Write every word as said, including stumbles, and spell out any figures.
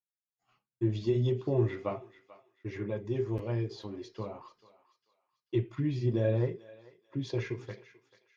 Vieille éponge, va, je la dévorais, son histoire. Et plus il allait, plus ça chauffait.